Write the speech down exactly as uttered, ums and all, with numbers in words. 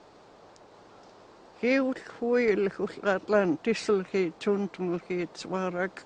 Hiwll hwyl hwll Atlantisl hi tŵnt mwl hi tswarag.